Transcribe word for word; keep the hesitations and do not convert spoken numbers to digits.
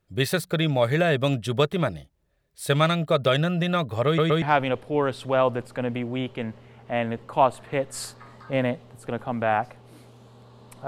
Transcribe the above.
ବିଶେଷକରି ମହିଳା ଏବଂ ଯୁବତୀମାନେ ସେମାନଙ୍କ ଦୈନନ୍ଦିନ ଘରୋଇ having a porous well that's going to be weak and and cause pits in it that's going to come back.